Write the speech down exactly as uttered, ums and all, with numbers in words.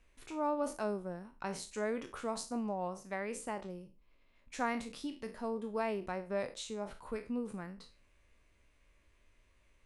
After all was over, I strode across the moors very sadly, trying to keep the cold away by virtue of quick movement.